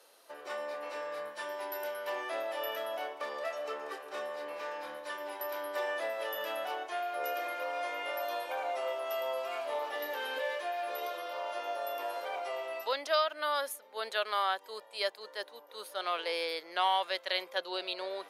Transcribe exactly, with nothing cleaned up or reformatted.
Buongiorno, buongiorno a tutti, a tutte e a tutti, sono le nove e trentadue minuti